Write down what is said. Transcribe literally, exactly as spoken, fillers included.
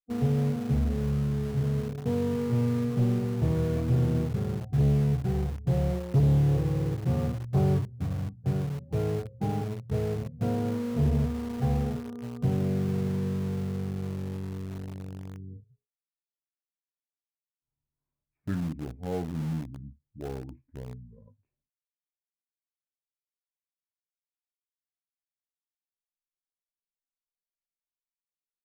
Fingers were hardly moving while I was playing that.